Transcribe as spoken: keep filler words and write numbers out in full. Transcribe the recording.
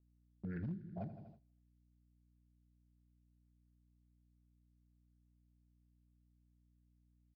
Mmh, ouais.